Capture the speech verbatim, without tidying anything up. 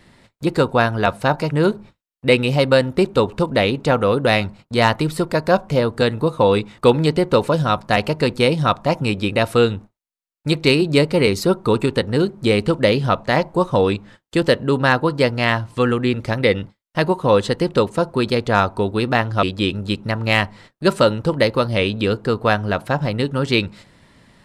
với cơ quan lập pháp các nước, đề nghị hai bên tiếp tục thúc đẩy trao đổi đoàn và tiếp xúc các cấp theo kênh Quốc hội, cũng như tiếp tục phối hợp tại các cơ chế hợp tác nghị viện đa phương. Nhất trí với cái đề xuất của Chủ tịch nước về thúc đẩy hợp tác Quốc hội, Chủ tịch Duma Quốc gia Nga Volodin khẳng định hai quốc hội sẽ tiếp tục phát huy vai trò của Ủy ban Hợp nghị viện Việt Nam-Nga, góp phần thúc đẩy quan hệ giữa cơ quan lập pháp hai nước nói riêng